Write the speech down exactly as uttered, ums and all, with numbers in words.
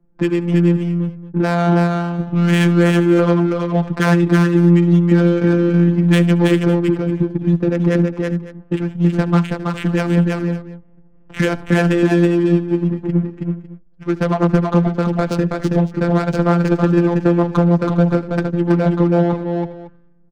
La révélation qualité unique, et je dis ça marche, ça marche vers vers vers vers. Je vais faire des... Je veux savoir comment ça va passer, passer, ça va, ça va, ça va, ça va, comment ça va passer, niveau là, comment...